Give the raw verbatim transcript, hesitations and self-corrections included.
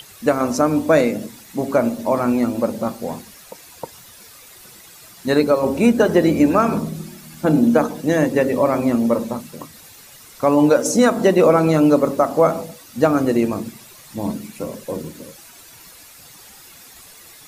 jangan sampai bukan orang yang bertakwa. Jadi kalau kita jadi imam, hendaknya jadi orang yang bertakwa. Kalau enggak siap jadi orang yang enggak bertakwa, jangan jadi imam. Masya Allah.